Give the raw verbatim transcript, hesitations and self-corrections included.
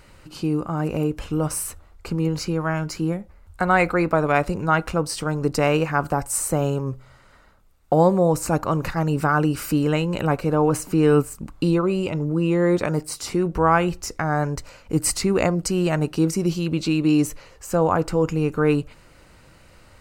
Q I A plus community around here. And I agree, by the way, I think nightclubs during the day have that same almost like uncanny valley feeling. Like it always feels eerie and weird, and it's too bright and it's too empty and it gives you the heebie-jeebies. So I totally agree.